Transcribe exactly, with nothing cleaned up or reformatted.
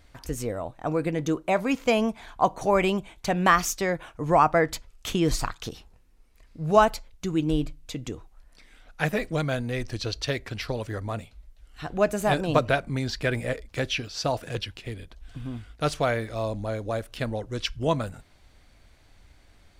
to zero. And we're going to do everything according to Master Robert Kiyosaki. What do we need to do? I think women need to just take control of your money. What does that and, mean? But that means getting get yourself educated. Mm-hmm. That's why uh, my wife Kim wrote Rich Woman.